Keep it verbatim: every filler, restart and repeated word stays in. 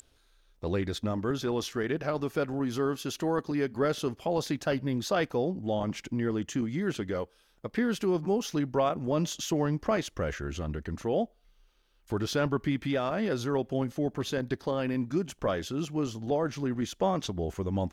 The latest numbers illustrated how the Federal Reserve's historically aggressive policy tightening cycle, launched nearly two years ago, appears to have mostly brought once soaring price pressures under control. For December P P I, a zero point four percent decline in goods prices was largely responsible for the monthly